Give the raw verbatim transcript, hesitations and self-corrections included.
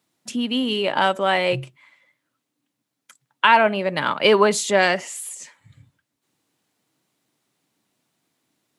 T V of like, I don't even know. It was just,